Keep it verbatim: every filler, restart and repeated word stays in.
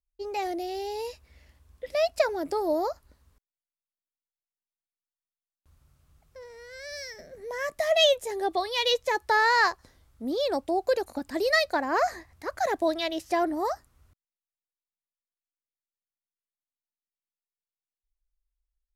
いいんだよね。レイちゃんはどう？うーん、またレイちゃんがぼんやりしちゃった。ミーのトーク力が足りないから？だからぼんやりしちゃうの？